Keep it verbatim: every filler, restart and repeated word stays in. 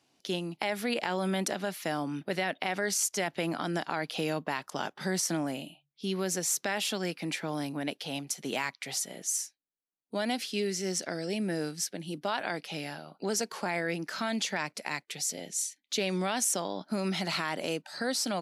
every element of a film without ever stepping on the R K O backlot personally. He was especially controlling when it came to the actresses. One of Hughes's early moves when he bought R K O was acquiring contract actresses. Jane Russell, whom had had a personal